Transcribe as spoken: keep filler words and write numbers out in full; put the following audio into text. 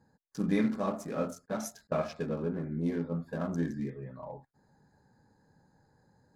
Zudem trat sie als Gastdarstellerin in mehreren Fernsehserien auf.